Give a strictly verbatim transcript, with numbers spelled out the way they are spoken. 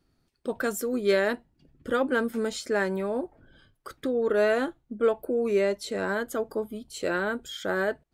pokazuje problem w myśleniu, który blokuje Cię całkowicie przed